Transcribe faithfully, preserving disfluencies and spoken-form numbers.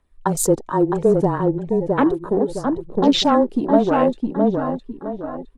I said I would go there, and of course, I shall keep my word.